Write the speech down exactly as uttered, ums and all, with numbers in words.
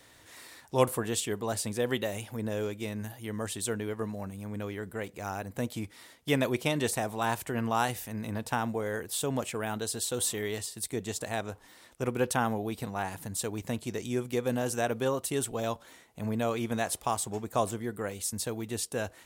Lord, for just your blessings every day. We know, again, your mercies are new every morning, and we know you're a great God. And thank you, again, that we can just have laughter in life, and in a time where so much around us is so serious. It's good just to have a little bit of time where we can laugh. And so we thank you that you have given us that ability as well, and we know even that's possible because of your grace. And so we just uh,